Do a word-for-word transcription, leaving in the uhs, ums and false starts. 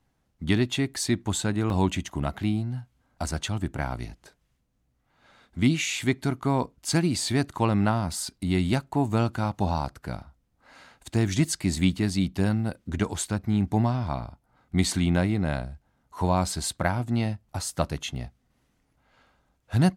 Dědeček si posadil holčičku na klín a začal vyprávět. Víš, Viktorko, celý svět kolem nás je jako velká pohádka. V té vždycky zvítězí ten, kdo ostatním pomáhá, myslí na jiné, chová se správně a statečně. Hned